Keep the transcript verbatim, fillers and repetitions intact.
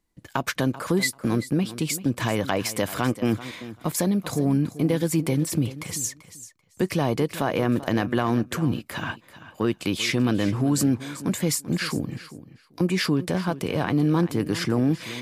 mit Abstand größten und mächtigsten Teilreichs der Franken, auf seinem Thron in der Residenz Metis. Bekleidet war er mit einer blauen Tunika, rötlich schimmernden Hosen und festen Schuhen. Um die Schulter hatte er einen Mantel geschlungen,